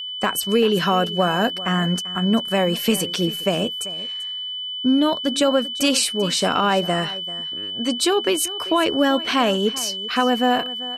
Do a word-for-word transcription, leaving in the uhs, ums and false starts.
That's really hard work and I'm not very physically fit. Not the job of dishwasher either. The job is quite well paid. However,